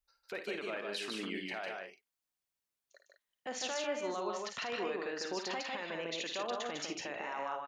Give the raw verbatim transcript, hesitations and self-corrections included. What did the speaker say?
for innovators from the U K. Australia's lowest paid workers will take home an extra one dollar twenty per hour